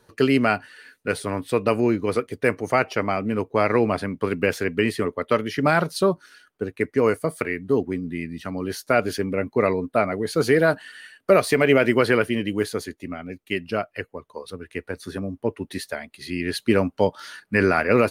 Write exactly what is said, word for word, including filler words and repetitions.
clima, adesso non so da voi cosa, che tempo faccia, ma almeno qua a Roma sem- potrebbe essere benissimo il quattordici marzo, perché piove e fa freddo, quindi diciamo l'estate sembra ancora lontana questa sera, però siamo arrivati quasi alla fine di questa settimana, il che già è qualcosa, perché penso siamo un po' tutti stanchi, si respira un po' nell'aria. Allora